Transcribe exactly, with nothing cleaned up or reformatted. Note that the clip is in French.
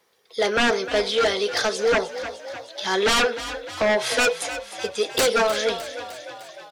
La mort n'est pas due à l'écrasement, car l'homme, en fait, était égorgé.